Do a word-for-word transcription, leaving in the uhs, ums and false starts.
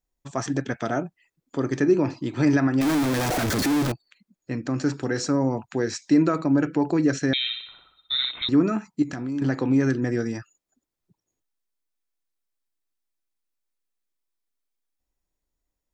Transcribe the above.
fácil de preparar, porque te digo, igual en la mañana no me da tanto tiempo. Entonces, por eso, pues tiendo a comer poco, ya sea desayuno y también la comida del mediodía.